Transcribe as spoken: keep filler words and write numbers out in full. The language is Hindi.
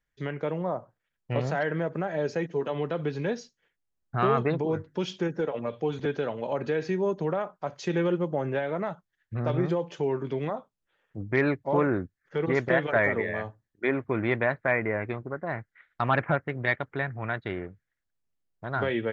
इन्वेस्टमेंट करूंगा और हम्म। साइड में अपना ऐसा ही छोटा मोटा बिजनेस हाँ को हाँ, बिल्कुल। बहुत पुश देते रहूंगा, पुश देते रहूंगा, और जैसे ही वो थोड़ा अच्छे लेवल पे पहुंच जाएगा ना, हम्म तभी हम्म, जॉब छोड़ दूंगा और बिल्कुल। फिर ये उस पे बेस्ट वर्क आइडिया है। करूंगा। बिल्कुल ये बेस्ट आइडिया है, क्योंकि पता है हमारे पास एक बैकअप प्लान होना चाहिए, है ना। वही